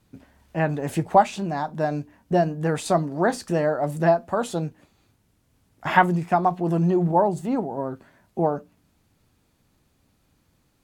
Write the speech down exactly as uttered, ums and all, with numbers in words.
And if you question that, then then there's some risk there of that person having to come up with a new worldview or or